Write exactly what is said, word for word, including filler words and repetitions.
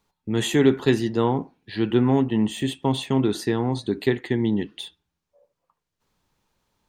Monsieur le président, je demande une suspension de séance de quelques minutes.